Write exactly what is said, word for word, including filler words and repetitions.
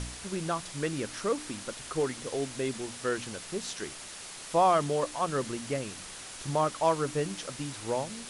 probably not many a trophy, but according to Old Mabel's version of history, far more honorably gained, to mark our revenge of these wrongs?